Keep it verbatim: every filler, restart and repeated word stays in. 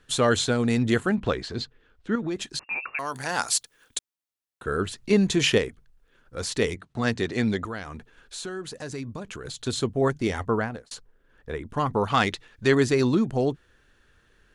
are sewn in different places through which are passed curves into shape. A stake planted in the ground serves as a buttress to support the apparatus. At a proper height, there is a loophole